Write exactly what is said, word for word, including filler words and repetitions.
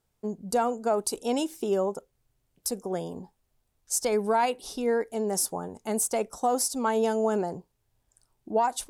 Don't go to any field to glean. Stay right here in this one and stay close to my young women. Watch